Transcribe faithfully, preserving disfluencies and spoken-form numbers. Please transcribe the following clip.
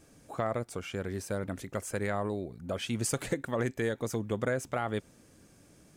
Kuchar, což je režisér například seriálu další vysoké kvality, jako jsou Dobré zprávy.